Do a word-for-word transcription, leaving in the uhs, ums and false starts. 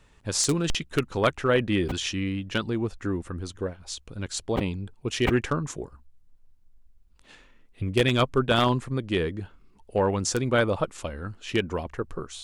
As soon as she could collect her ideas, she gently withdrew from his grasp and explained what she had returned for. In getting up or down from the gig, or when sitting by the hut fire, she had dropped her purse.